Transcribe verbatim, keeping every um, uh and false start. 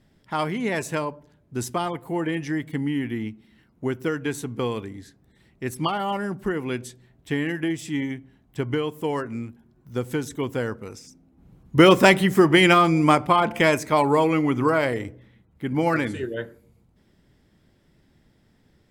how he has helped the spinal cord injury community with their disabilities. It's my honor and privilege to introduce you to Bill Thornton, the physical therapist. Bill, thank you for being on my podcast called Rolling with Ray. Good morning. Good to see you, Ray.